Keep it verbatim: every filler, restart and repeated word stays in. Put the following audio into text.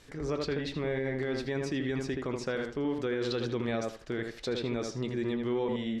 Zaczęliśmy grać więcej i więcej koncertów, dojeżdżać do miast, w których wcześniej nas nigdy nie było i